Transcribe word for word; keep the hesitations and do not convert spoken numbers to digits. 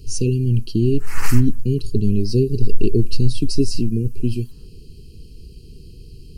Salamanque puis entre dans les ordres et obtient successivement plusieurs